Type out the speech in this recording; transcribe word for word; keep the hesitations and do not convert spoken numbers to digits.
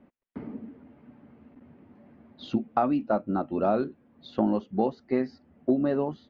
Su hábitat natural son los bosques húmedos